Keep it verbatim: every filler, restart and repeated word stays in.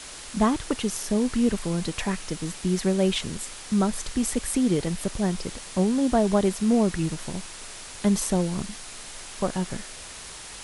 That which is so beautiful and attractive as these relations must be succeeded and supplanted only by what is more beautiful, and so on, forever.